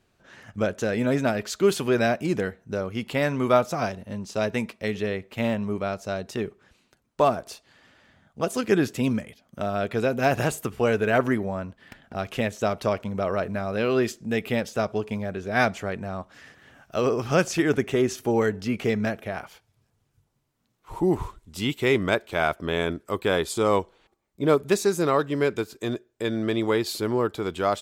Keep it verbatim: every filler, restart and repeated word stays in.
But, uh, you know, he's not exclusively that either, though. He can move outside, and so I think A J can move outside too. But let's look at his teammate, because uh, that, that that's the player that everyone uh, can't stop talking about right now. They, at least they can't stop looking at his abs right now. Uh, let's hear the case for D K Metcalf. Whew, D K Metcalf, man. Okay, so, you know, this is an argument that's in, in many ways similar to the Josh